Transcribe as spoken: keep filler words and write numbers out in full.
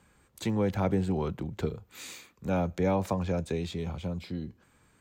敬畏他便是我的独特。那不要放下这一些，好像去